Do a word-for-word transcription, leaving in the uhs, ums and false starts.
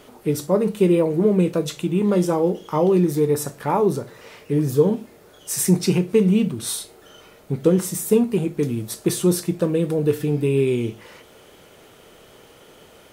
Eles podem querer em algum momento adquirir, mas ao, ao eles verem essa causa, eles vão se sentir repelidos. Então eles se sentem repelidos. Pessoas que também vão defender